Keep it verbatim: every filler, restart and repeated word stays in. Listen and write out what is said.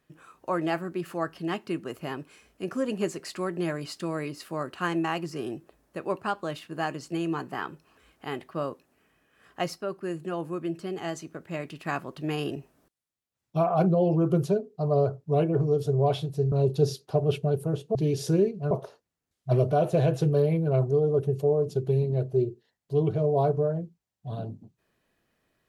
or never before connected with him, including his extraordinary stories for Time magazine that were published without his name on them, end quote. I spoke with Noel Rubington as he prepared to travel to Maine. Uh, I'm Noel Rubington. I'm a writer who lives in Washington. I just published my first book, D C. I'm about to head to Maine, and I'm really looking forward to being at the Blue Hill Library on